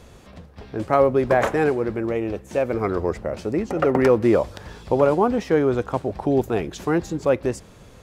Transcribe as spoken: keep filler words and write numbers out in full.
And probably back then it would have been rated at seven hundred horsepower. So these are the real deal. But what I wanted to show you is a couple cool things. For instance, like this